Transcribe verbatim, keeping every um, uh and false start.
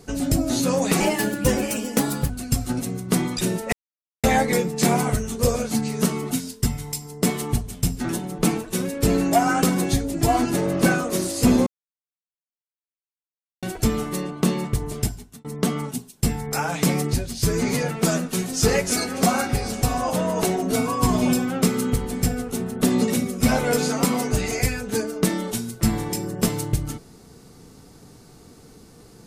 So heavy, air guitar and buzzkills. Why don't you walk down the street? I hate to say it, but six o'clock is long gone. Letters on the handle.